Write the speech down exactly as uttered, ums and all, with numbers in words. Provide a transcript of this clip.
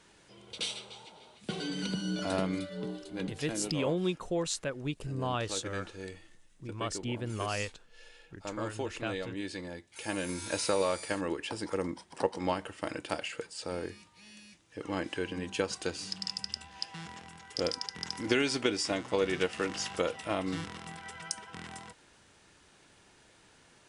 Um, if it's the only course that we can lie, sir, we must even lie it. Um, unfortunately, I'm using a Canon S L R camera which hasn't got a proper microphone attached to it, so it won't do it any justice. But there is a bit of sound quality difference, but um,